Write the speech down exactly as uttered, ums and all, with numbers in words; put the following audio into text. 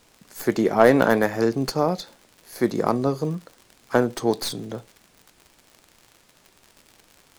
Für die einen eine Heldentat, für die anderen eine Todsünde.